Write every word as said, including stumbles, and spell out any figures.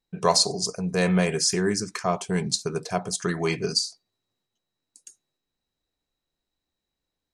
Brussels and there made a series of cartoons for the Tapestry Weavers.